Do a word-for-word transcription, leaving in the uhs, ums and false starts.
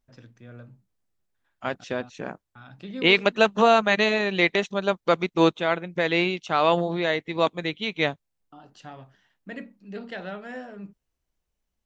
अच्छी लगती है मतलब। अच्छा हाँ अच्छा। हाँ, क्योंकि वो एक मतलब अ, मैंने लेटेस्ट मतलब अभी दो चार दिन पहले ही छावा मूवी आई थी, वो आपने देखी है क्या? अच्छा हुआ। मैंने देखो क्या था, मैं